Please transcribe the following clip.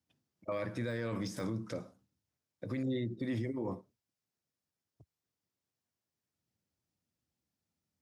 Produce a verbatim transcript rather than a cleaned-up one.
La partita io l'ho vista tutta. E quindi tu dici Roma?